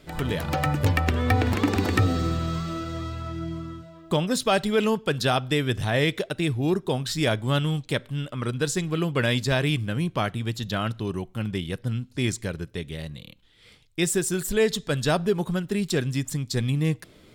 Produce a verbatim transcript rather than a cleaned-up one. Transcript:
ਖੁੱਲਿਆ। ਕਾਂਗਰਸ ਪਾਰਟੀ ਵੱਲੋਂ ਪੰਜਾਬ ਦੇ ਵਿਧਾਇਕ ਅਤੇ ਹੋਰ ਕਾਂਗਰਸੀ ਆਗੂਆਂ ਨੂੰ ਕੈਪਟਨ ਅਮਰਿੰਦਰ ਸਿੰਘ ਵੱਲੋਂ ਬਣਾਈ ਜਾ ਰਹੀ ਨਵੀਂ ਪਾਰਟੀ ਵਿੱਚ ਜਾਣ ਤੋਂ ਰੋਕਣ ਦੇ ਯਤਨ ਤੇਜ਼ ਕਰ ਦਿੱਤੇ ਗਏ ਨੇ। ਇਸ ਸਿਲਸਿਲੇ 'ਚ ਪੰਜਾਬ ਦੇ ਮੁੱਖ ਮੰਤਰੀ ਚਰਨਜੀਤ ਸਿੰਘ ਚੰਨੀ ਨੇ